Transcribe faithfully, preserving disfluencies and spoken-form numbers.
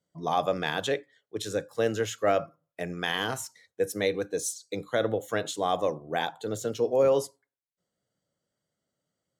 Lava Magic, which is a cleanser, scrub, and mask that's made with this incredible French lava wrapped in essential oils.